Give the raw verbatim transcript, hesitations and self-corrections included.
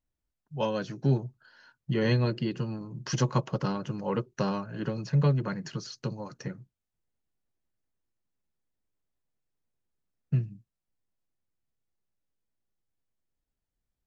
와가지고 여행하기 좀 부적합하다, 좀 어렵다 이런 생각이 많이 들었었던 것 같아요. 음,